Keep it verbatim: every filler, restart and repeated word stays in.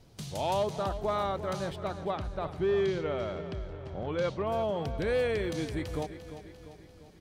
Volta à quadra nesta quarta-feira com LeBron Davis e com